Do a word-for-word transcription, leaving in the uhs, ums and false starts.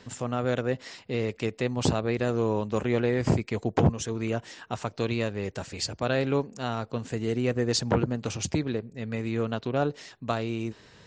zona verde eh, que temos á beira do, do río Lérez e que ocupou no seu día a factoría de Tafisa. Para elo, a Concellería de Desenvolvemento Sostible e Medio Natural vai